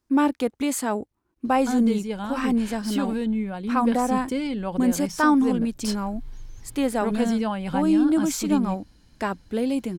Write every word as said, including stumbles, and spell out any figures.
मार्केटप्लेसाव बायजुनि खहानि जाहोनाव फाउन्डारआ मोनसे टाउनहल मिटिंआव स्टेजआवनो बयनिबो सिगाङाव गाबलायलायदों।